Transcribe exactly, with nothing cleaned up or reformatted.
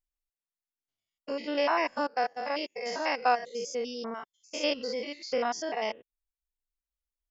kui tuli aeg hakata haigeks aega sisse viima, selgus, et üks tema sõber